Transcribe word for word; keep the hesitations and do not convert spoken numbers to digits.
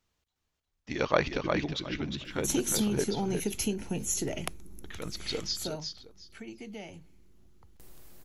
Die erreichte Bewegungsgeschwindigkeit verhält sich Frequenzgesetz. So, pretty good day.